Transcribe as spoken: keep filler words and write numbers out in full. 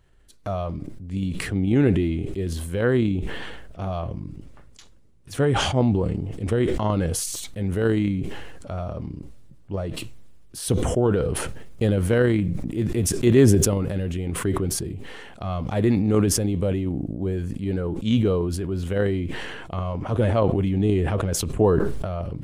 um, the community is very, um, it's very humbling and very honest and very um, like supportive in a very, it, it's, it is its own energy and frequency. Um, I didn't notice anybody with, you know, egos. It was very, um, how can I help? What do you need? How can I support? Um,